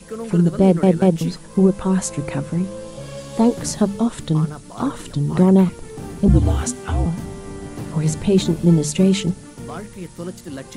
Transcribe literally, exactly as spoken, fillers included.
From the bed edges who were past recovery, thanks have often, often gone up in the last hour for his patient ministration.